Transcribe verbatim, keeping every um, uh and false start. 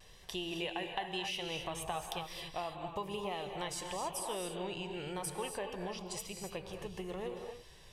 или обещанные поставки повлияют на ситуацию, ну и насколько это может действительно какие-то дыры